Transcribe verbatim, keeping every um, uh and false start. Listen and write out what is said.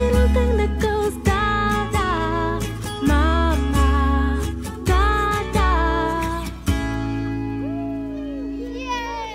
Little thing that goes da da, mama, da da.